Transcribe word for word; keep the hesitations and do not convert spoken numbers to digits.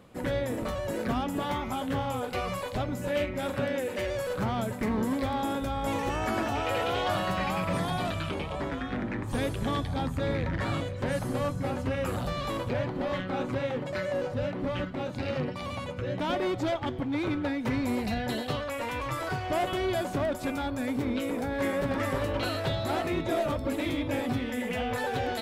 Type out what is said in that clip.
बाबा हमारा सबसे करे खाटू वाला, सेठों का से सेठों का से सेठों का से सेठों का से गाड़ी जो अपनी नहीं है तो भी ये सोचना नहीं है, गाड़ी जो अपनी नहीं है